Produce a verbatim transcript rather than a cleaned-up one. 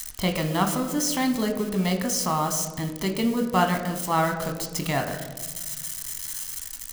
Take enough of the strained liquid to make a sauce and thicken with butter and flour cooked together.